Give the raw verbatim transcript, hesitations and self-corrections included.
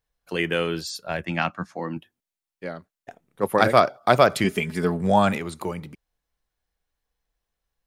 Kaleidos, I think, outperformed. Yeah. yeah. Go for it. I thought I thought two things. Either one, it was going to be